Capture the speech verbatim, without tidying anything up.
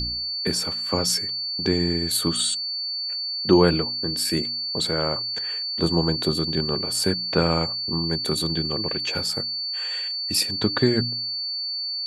esa fase de sus duelo en sí. O sea, los momentos donde uno lo acepta, momentos donde uno lo rechaza. Y siento que